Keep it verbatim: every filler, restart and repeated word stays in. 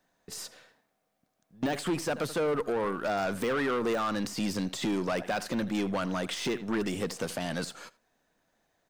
next week's episode or uh, very early on in season two, like that's going to be when like shit really hits the fan. Is